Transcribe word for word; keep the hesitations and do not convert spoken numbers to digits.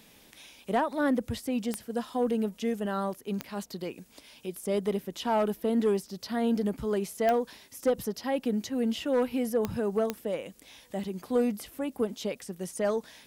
It outlined the procedures for the holding of juveniles in custody. It said that if a child offender is detained in a police cell, steps are taken to ensure his or her welfare. That includes frequent checks of the cell